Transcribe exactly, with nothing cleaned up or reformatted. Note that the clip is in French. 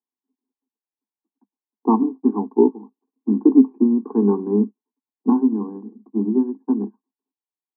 Parmi ces gens pauvres, une petite fille prénommée Marie-Noël qui vit avec sa mère.